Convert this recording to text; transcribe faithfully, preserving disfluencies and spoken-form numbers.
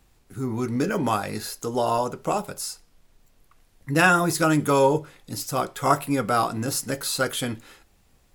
who would minimize the law of the prophets. Now he's going to go and start talking about, in this next section,